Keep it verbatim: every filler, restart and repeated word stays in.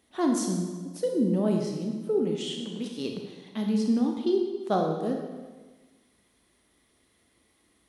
Handsome, so noisy and foolish and wicked, and is not he vulgar?